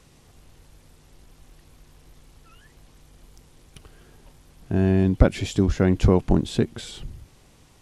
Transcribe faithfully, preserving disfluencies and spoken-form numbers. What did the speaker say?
And battery still showing twelve point six.